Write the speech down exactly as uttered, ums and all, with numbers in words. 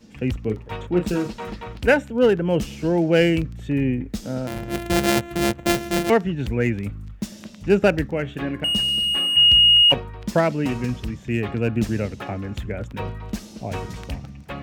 Facebook, or Twitter. That's really the most sure way to, uh, or if you're just lazy, just type your question in the comments. I'll probably eventually see it because I do read all the comments. You guys know how I can respond.